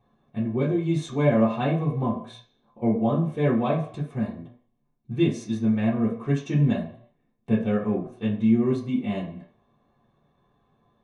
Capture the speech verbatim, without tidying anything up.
And whether ye swear a hive of monks, or one fair wife to friend, this is the manner of Christian men, that their oath endures the end.